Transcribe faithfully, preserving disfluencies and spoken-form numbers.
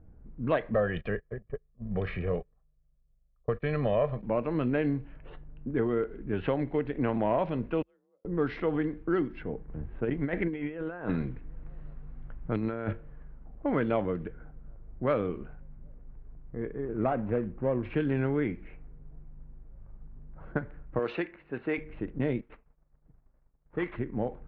blackberry bushes up. Cutting them off at the bottom, and then they were there's some cutting them off until they were shoving roots up. See, making the land. And uh, oh, we love it. Well, uh, lads had twelve shilling a week for six to six at night. Six it more.